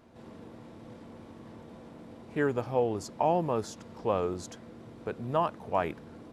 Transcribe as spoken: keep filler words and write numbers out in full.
Here the hole is almost closed, but not quite,